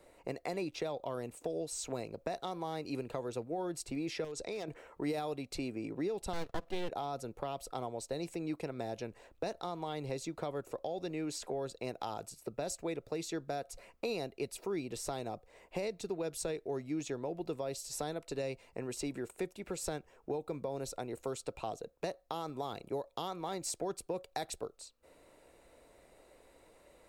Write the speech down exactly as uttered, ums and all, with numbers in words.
and N H L are in full swing. BetOnline even covers awards, T V shows, and reality T V. Real-time updated odds and props on almost anything you can imagine. BetOnline has you covered for all the news, scores, and odds. It's the best way to place your bets, and it's free to sign up. Head to the website or use your mobile device to sign up today and receive your fifty percent welcome bonus on your first deposit. BetOnline, your online sportsbook experts.